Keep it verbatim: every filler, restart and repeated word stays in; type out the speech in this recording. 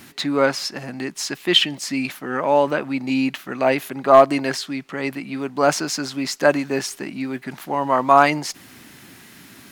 to us and its sufficiency for all that we need for life and godliness. We pray that you would bless us as we study this, that you would conform our minds